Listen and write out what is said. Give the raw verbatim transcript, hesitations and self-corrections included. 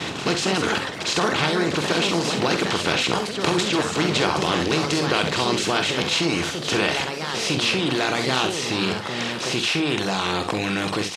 Like Sandra, start hiring professionals like a professional. Post your free job on linkedin.com slash achieve today. Si chilla, ragazzi, si chilla con questi